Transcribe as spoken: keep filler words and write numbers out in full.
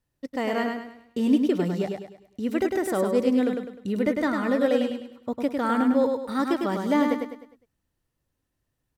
കയറാൻ എനിക്ക് വയ്യ. ഇവിടുത്തെ സൗകര്യങ്ങളും ഇവിടുത്തെ ആളുകളെയും ഒക്കെ കാണുമ്പോ ആകെ വല്ലാതെ.